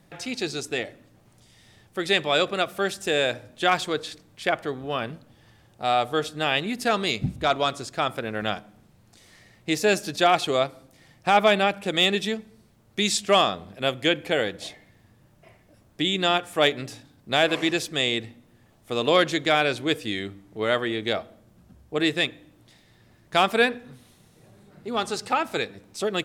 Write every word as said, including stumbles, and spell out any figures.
teaches us there. For example, I open up first to Joshua ch- chapter one, uh, verse nine. You tell me if God wants us confident or not. He says to Joshua, "Have I not commanded you? Be strong and of good courage. Be not frightened, neither be dismayed, for the Lord your God is with you wherever you go." What do you think? Confident? He wants us confident. Certainly